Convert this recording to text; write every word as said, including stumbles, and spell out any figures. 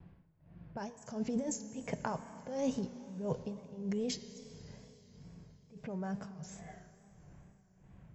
But his confidence picked up after he enrolled in an English diploma course.